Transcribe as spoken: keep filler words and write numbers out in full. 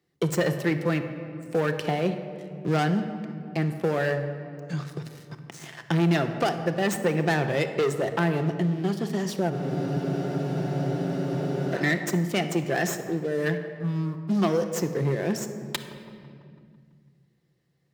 It's a three point four K run, and for... I know, but the best thing about it is that I am not a fast runner. It's in fancy dress. We were mullet superheroes.